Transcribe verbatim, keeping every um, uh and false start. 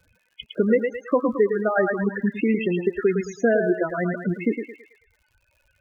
The myth probably relies on the confusion between Cervidine and